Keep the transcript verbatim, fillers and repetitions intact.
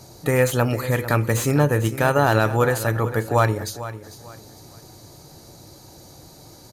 T es la mujer campesina dedicada a labores agropecuarias.